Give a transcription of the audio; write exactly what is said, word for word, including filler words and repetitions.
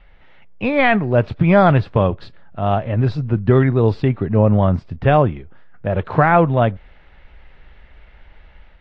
And let's be honest, folks, uh, and this is the dirty little secret no one wants to tell you, that a crowd like